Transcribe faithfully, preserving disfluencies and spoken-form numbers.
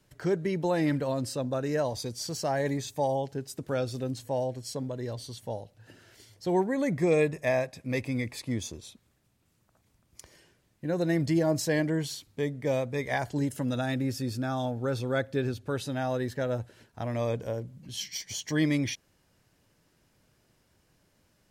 could be blamed on somebody else. It's society's fault. It's the president's fault. It's somebody else's fault. So we're really good at making excuses. You know the name Deion Sanders, big uh, big athlete from the nineties. He's now resurrected. His personality's got a, I don't know, a, a streaming